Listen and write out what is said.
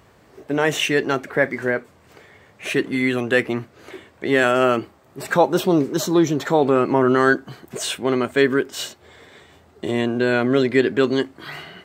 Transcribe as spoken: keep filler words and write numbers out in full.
The nice shit, not the crappy crap shit you use on decking. But yeah, uh, it's called, this one, this illusion's called uh, Modern Art. It's one of my favorites, and uh, I'm really good at building it.